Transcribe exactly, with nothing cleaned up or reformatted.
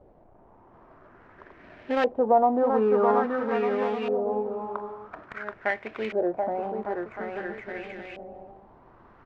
You like to run on your wheels, run on your wheels. You're practically better trained, better trained, trained.